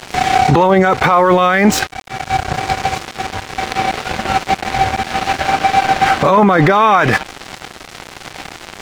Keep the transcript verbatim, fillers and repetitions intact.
blowing up power lines. Oh my God.